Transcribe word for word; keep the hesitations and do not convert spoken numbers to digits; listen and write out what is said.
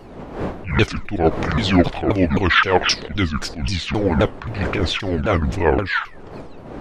Il effectuera plusieurs travaux de recherche pour des expositions et la publication d'ouvrages.